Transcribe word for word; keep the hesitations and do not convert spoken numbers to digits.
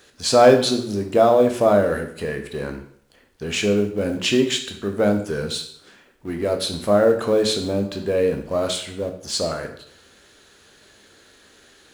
The sides of the galley fire have caved in. There should have been cheeks to prevent this. We got some fire clay cement today and plastered up the sides.